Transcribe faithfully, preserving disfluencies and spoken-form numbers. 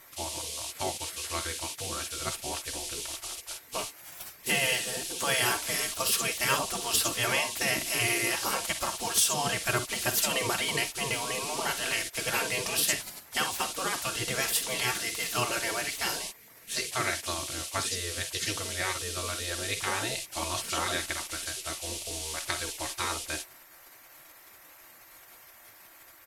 focus sulla agricoltura, sui trasporti, molto importante. E poi anche costruite autobus ovviamente e anche propulsori per applicazioni marine, quindi una delle più grandi industrie che ha un fatturato di diversi miliardi di dollari americani. Sì, corretto, quasi venticinque miliardi di dollari americani, con l'Australia che rappresenta comunque un mercato importante.